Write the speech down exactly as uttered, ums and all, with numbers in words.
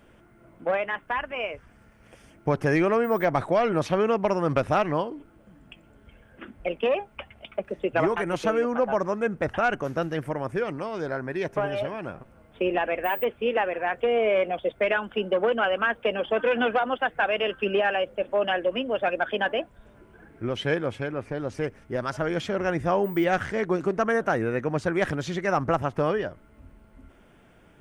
Buenas tardes. Pues te digo lo mismo que a Pascual, no sabe uno por dónde empezar, ¿no? ¿El qué? Es que estoy trabajando. Digo que no sabe uno por dónde empezar con tanta información, ¿no? De la Almería este pues, fin de semana. Sí, la verdad que sí, la verdad que nos espera un fin de bueno. Además que nosotros nos vamos hasta ver el filial a Estepona el domingo, o sea que imagínate. Lo sé, lo sé, lo sé, lo sé. Y además habéis organizado un viaje. Cuéntame detalles de cómo es el viaje. No sé si quedan plazas todavía.